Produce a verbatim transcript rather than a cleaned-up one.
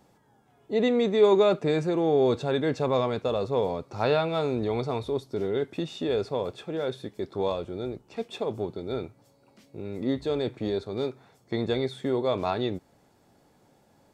일 인 미디어가 대세로 자리를 잡아감에 따라서 다양한 영상 소스들을 피시에서 처리할 수 있게 도와주는 캡처보드는 음, 일전에 비해서는 굉장히 수요가 많이